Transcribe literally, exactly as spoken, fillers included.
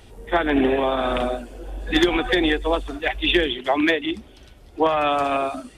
فعلا اليوم الثاني يتواصل الاحتجاج العمالي و